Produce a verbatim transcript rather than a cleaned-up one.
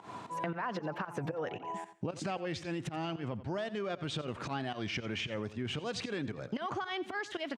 Imagine the possibilities. Let's not waste any time. We have a brand new episode of Klein Alley Show to share with you, so let's get into it. No, Klein, first we have to